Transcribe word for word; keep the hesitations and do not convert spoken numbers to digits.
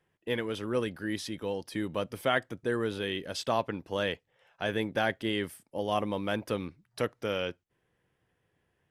and it was a really greasy goal too. But the fact that there was a, a stop and play, I think that gave a lot of momentum, took the